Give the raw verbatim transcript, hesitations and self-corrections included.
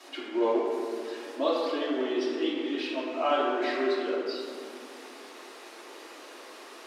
to grow, mostly with English and Irish residents.